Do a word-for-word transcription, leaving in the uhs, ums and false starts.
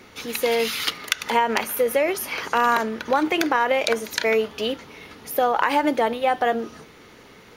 pieces. I have my scissors. Um, one thing about it is it's very deep, so I haven't done it yet, but I'm